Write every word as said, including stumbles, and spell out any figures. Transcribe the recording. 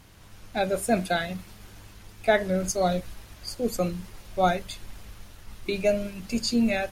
At the same time, Cagney's wife, Susan White, began teaching at